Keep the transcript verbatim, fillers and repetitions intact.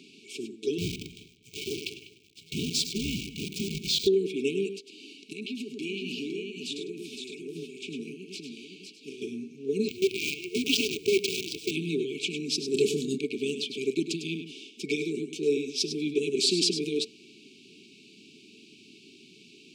for God. Let's pray. Let's go. If you know it, thank you for being here instead of watching that tonight. Um, one of the, we just had a great time as a family watching some of the different Olympic events. We've had a good time together. Hopefully, some of you have been able to see some of those.